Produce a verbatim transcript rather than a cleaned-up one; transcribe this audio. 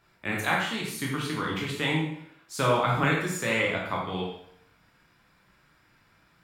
and it's actually super, super interesting. So I wanted to say a couple